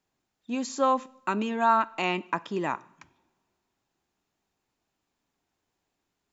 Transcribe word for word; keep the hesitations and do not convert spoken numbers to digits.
Yusuf, Amira, and Akila.